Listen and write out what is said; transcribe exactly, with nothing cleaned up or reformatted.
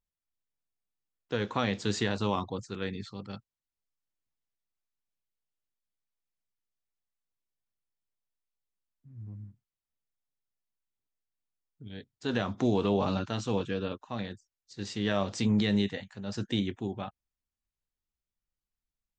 对，旷野之息还是王国之泪，你说的。嗯，对，这两部我都玩了，但是我觉得旷野之息要惊艳一点，可能是第一部吧。